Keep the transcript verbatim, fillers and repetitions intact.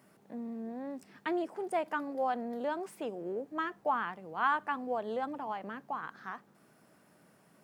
อืมอันนี้คุณเจกังวลเรื่องสิวมากกว่าหรือว่ากังวลเรื่องรอยมากกว่าคะ